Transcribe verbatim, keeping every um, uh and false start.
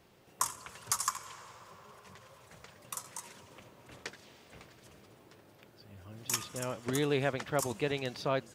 Holmes is now really having trouble getting inside